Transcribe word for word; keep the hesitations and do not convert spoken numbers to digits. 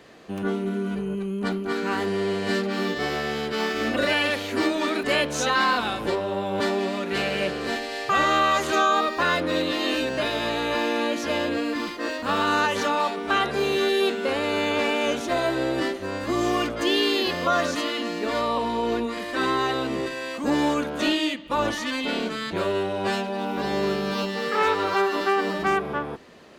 Požijón.